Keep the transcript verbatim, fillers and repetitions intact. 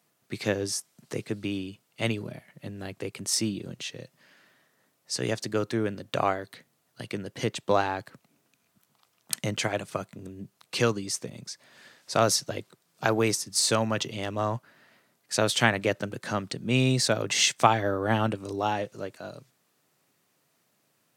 because they could be anywhere and like they can see you and shit. So you have to go through in the dark, like in the pitch black, and try to fucking kill these things. So I was like, I wasted so much ammo because I was trying to get them to come to me. So I would sh- fire a round of a live, like a